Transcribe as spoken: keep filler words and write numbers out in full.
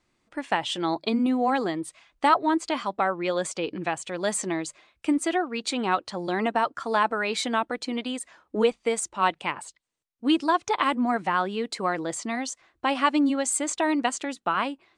professional in New Orleans that wants to help our real estate investor listeners, consider reaching out to learn about collaboration opportunities with this podcast. We'd love to add more value to our listeners by having you assist our investors buy,